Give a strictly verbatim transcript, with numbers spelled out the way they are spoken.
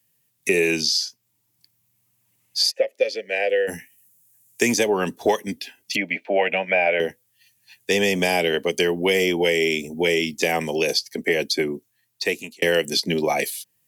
is stuff doesn't matter. Things that were important to you before don't matter. They may matter, but they're way, way, way down the list compared to taking care of this new life.